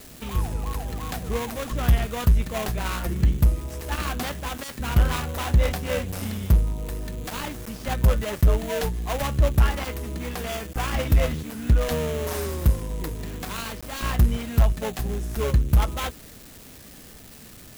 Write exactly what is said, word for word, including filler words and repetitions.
promotion yẹn gan ti kọ gàrí star mẹ́ta mẹ́ta lápá méjèèjì láì ṣiṣẹ́ kò dẹ̀ sówó ọwọ́ tó bá dẹ̀ ti filẹ̀ bá ilé ìṣù lò àṣà ni lọ́pọ̀ kù so bàbá.